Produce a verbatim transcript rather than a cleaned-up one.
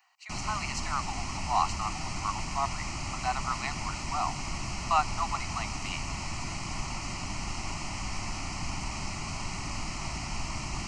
She was highly hysterical over the loss not only of her own property, but that of her landlord as well. But nobody blamed me.